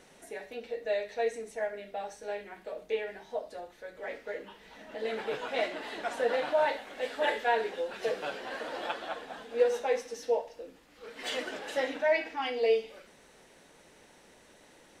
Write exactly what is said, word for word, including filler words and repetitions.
See, I think at the closing ceremony in Barcelona, I got a beer and a hot dog for a Great Britain Olympic pin. So they're quite, they're quite valuable, but you're supposed to swap them. So he very kindly